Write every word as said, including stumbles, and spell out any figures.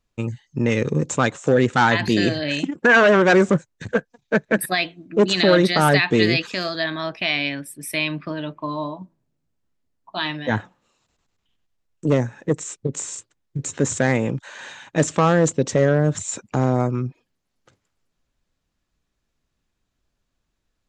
new. It's like forty-five B. Absolutely. Everybody's it's like, it's you know, just after they killed M L K, it's the same political climate. Yeah. Yeah, it's it's it's the same. As far as the tariffs, um,